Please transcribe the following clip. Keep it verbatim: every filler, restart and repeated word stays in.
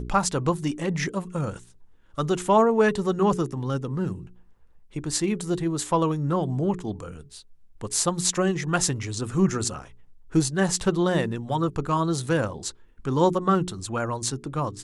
passed above the edge of earth, and that far away to the north of them lay the moon, he perceived that he was following no mortal birds, but some strange messengers of Hoodrasai, whose nest had lain in one of Pegana's vales, below the mountains whereon sit the gods.